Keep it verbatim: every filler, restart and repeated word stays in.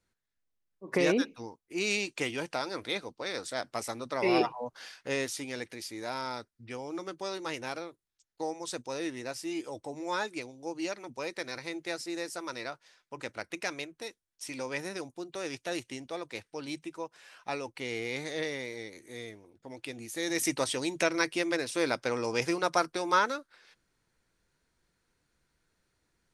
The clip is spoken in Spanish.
Ok, Fíjate tú, y que ellos estaban en riesgo, pues, o sea, pasando sí, trabajo, eh, sin electricidad. Yo no me puedo imaginar cómo se puede vivir así o cómo alguien, un gobierno puede tener gente así de esa manera, porque prácticamente, si lo ves desde un punto de vista distinto a lo que es político, a lo que es, eh, eh, como quien dice, de situación interna aquí en Venezuela, pero lo ves de una parte humana,